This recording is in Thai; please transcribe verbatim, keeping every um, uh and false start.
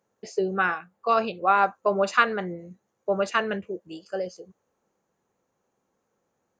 ซื้อมา ก็เห็นว่าโพรโมชันมัน โพรโมชันมันถูกดี ก็เลยซื้อ